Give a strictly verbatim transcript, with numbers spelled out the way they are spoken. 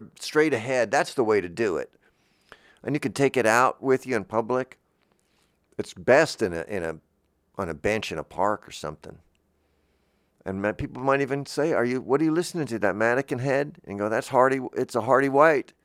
straight ahead. That's the way to do it. And you can take it out with you in public. It's best in a in a on a bench in a park or something. And people might even say, "Are you? What are you listening to? That Mannequin Head?" And go, "That's Hardy. It's a Hardy White."